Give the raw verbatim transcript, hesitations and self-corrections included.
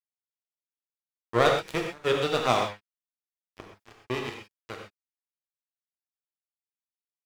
Right hip into the house.